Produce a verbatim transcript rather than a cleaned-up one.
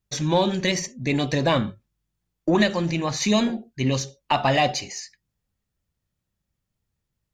Los Montes de Notre Dame, una continuación de los Apalaches.